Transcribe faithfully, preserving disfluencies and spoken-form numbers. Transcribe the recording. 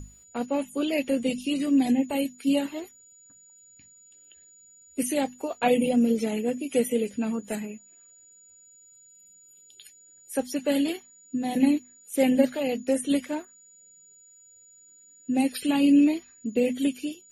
अब आप वो लेटर देखिए जो मैंने टाइप किया है। इससे आपको आइडिया मिल जाएगा कि कैसे लिखना होता है। सबसे पहले मैंने सेंडर का एड्रेस लिखा, नेक्स्ट लाइन में डेट लिखी,